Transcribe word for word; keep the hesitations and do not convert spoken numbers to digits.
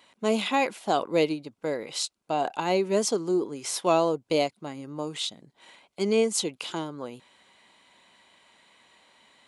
My heart felt ready to burst, but I resolutely swallowed back my emotion and answered calmly,